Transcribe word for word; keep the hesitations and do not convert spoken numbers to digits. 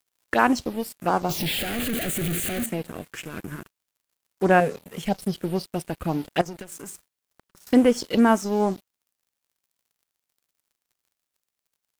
gar nicht bewusst war, was ich da bin, als sie die zwei Zelte aufgeschlagen hat. Oder ich habe es nicht gewusst, was da kommt. Also das ist, finde ich, immer so,